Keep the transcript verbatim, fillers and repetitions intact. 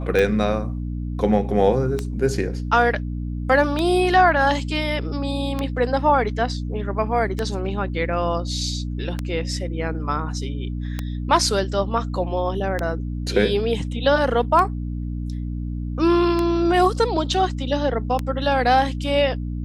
aprenda, como, como vos de- decías. A ver, para mí la verdad es que mi- mis prendas favoritas, mis ropas favoritas son mis vaqueros, los que serían más así, más sueltos, más cómodos, la verdad. Y Sí, mi estilo de ropa, mm, me gustan muchos estilos de ropa, pero la verdad es que